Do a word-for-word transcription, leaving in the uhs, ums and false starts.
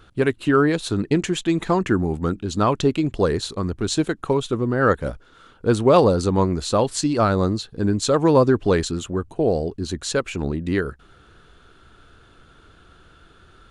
Yet a curious and interesting counter-movement is now taking place on the Pacific coast of America, as well as among the South Sea Islands and in several other places where coal is exceptionally dear.